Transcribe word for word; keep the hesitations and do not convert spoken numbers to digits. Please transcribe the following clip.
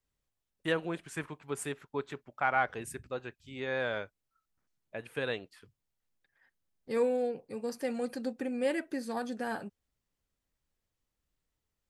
Tem algum específico que você ficou tipo, caraca, esse episódio aqui é, é diferente? Eu, eu gostei muito do primeiro episódio da